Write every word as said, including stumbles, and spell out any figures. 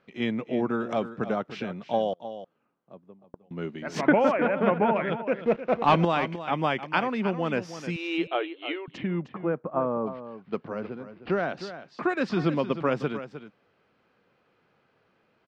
in order of production, all of the movies. That's my boy. That's my boy. I'm like, I'm like, I don't even want to see a YouTube clip of the president's dress. Criticism of the president.